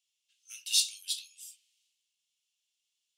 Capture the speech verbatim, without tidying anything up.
and disposed of.